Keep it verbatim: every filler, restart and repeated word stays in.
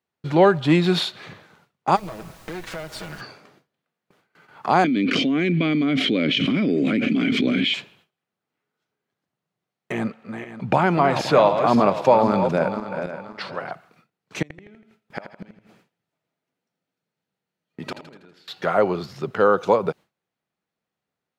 Lord Jesus, I'm a big fat sinner. I am inclined by my flesh. I like my flesh. And man, by myself, I'm going to fall into that, that trap. Can you help me? He told me this guy was the Paracletus.